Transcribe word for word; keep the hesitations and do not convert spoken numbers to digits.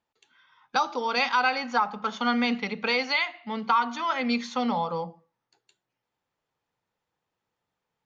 L'autore ha realizzato personalmente riprese, montaggio e mix sonoro.